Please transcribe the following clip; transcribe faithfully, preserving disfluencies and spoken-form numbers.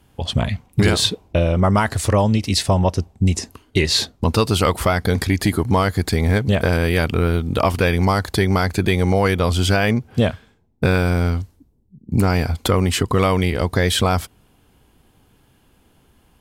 volgens mij. Ja. Dus, uh, maar maak er vooral niet iets van wat het niet is. Want dat is ook vaak een kritiek op marketing. Hè? Ja. Uh, ja, de, de afdeling marketing maakt de dingen mooier dan ze zijn. Ja. Uh, nou ja, Tony Chocoloni, oké, okay, slaaf.